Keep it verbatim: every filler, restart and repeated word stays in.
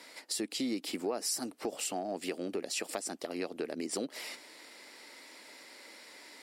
ce qui équivaut à cinq pour cent environ de la surface intérieure de la maison.